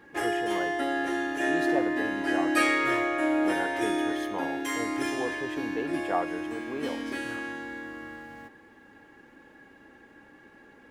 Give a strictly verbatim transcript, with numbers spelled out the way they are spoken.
pushing, like, we used to have a baby jogger when our kids were small, and people were pushing baby joggers with wheels.